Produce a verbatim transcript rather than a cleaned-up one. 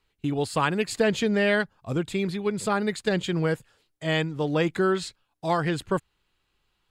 He will sign an extension there. Other teams he wouldn't sign an extension with. And the Lakers are his preferred.